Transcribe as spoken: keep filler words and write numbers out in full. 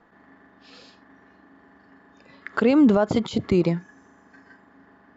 крым двадцать четыре